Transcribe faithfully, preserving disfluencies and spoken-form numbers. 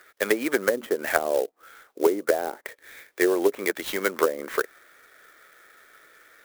And they even mention how way back they were looking at the human brain for